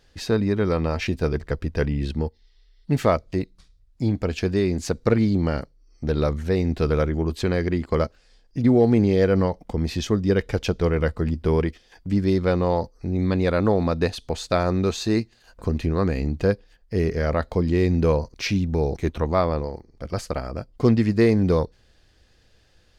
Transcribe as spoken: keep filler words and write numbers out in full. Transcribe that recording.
risalire alla nascita del capitalismo. Infatti, in precedenza, prima dell'avvento della rivoluzione agricola, gli uomini erano, come si suol dire, cacciatori e raccoglitori, vivevano in maniera nomade, spostandosi continuamente e raccogliendo cibo che trovavano per la strada, condividendo